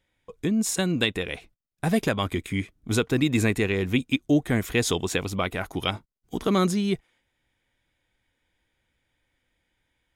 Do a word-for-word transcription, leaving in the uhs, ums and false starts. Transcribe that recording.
Une scène d'intérêt. Avec la Banque Q, vous obtenez des intérêts élevés et aucun frais sur vos services bancaires courants. Autrement dit,